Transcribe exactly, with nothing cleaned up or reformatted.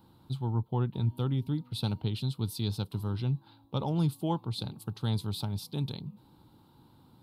were reported in thirty-three percent of patients with C S F diversion, but only four percent for transverse sinus stenting.